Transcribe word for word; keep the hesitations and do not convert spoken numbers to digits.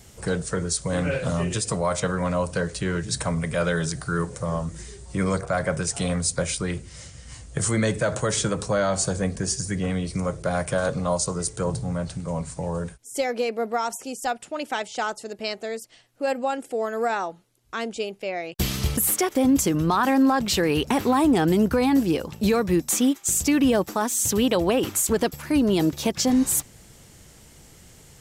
good for this win. Um, just to watch everyone out there too, just coming together as a group. Um, you look back at this game, especially if we make that push to the playoffs, I think this is the game you can look back at, and also this builds momentum going forward. Sergei Bobrovsky stopped twenty-five shots for the Panthers, who had won four in a row. I'm Jane Ferry. Step into modern luxury at Langham in Grandview. Your boutique Studio Plus suite awaits with a premium kitchen,